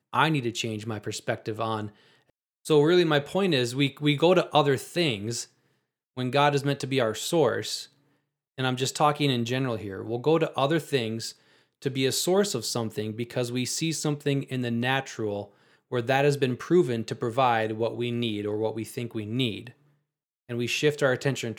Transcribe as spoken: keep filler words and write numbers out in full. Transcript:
I need to change my perspective on. So really my point is we we go to other things when God is meant to be our source. And I'm just talking in general here. We'll go to other things to be a source of something because we see something in the natural where that has been proven to provide what we need or what we think we need. And we shift our attention